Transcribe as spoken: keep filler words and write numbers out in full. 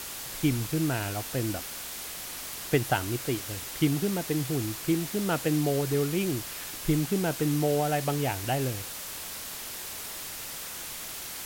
พิมพ์ขึ้นมาแล้วเป็นแบบเป็นสามมิติเลยพิมพ์ขึ้นมาเป็นหุ่นพิมพ์ขึ้นมาเป็นโมเดลลิ่งพิมพ์ขึ้นมาเป็นโมอะไรบางอย่างได้เลย